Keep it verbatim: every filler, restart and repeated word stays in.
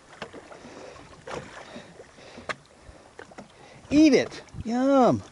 Eat it. Yum.